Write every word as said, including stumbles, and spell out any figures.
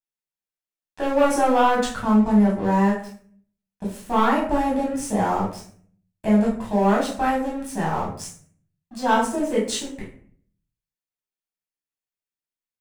There was a large company of rats, the fly by themselves, and the course by themselves, just as it should be.